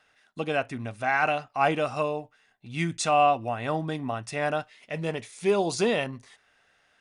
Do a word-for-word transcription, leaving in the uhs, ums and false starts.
Look at that through Nevada, Idaho, Utah, Wyoming, Montana, and then it fills in